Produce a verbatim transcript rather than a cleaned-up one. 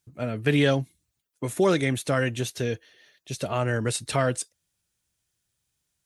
a video before the game started just to just to honor Marissa Tarts.